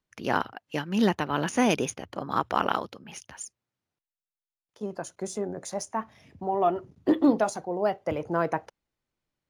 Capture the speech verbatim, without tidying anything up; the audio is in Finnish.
ja, ja millä tavalla sä edistät omaa palautumistasi? Kiitos kysymyksestä. Mulla on tuossa kun luettelit noita